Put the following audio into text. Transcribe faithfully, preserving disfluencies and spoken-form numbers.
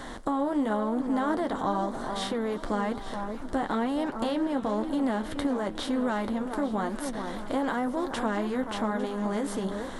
"Oh no, not at all," she replied, "but I am amiable enough to let you ride him for once, and I will try your charming Lizzie."